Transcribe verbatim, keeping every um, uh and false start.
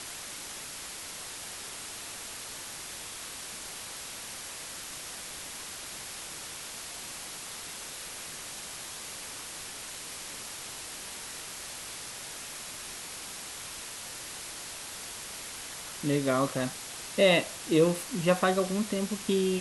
Legal, cara. É, eu já faz algum tempo que